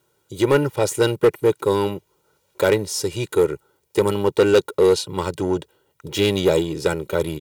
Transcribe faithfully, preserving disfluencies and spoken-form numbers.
یِمن فصلن پٮ۪ٹھ مےٚ کٲم کرٕنۍ صحیح کٔر تِمن مُتعلق ٲس محدوٗد جیٖن یٲیی زانٛکٲری۔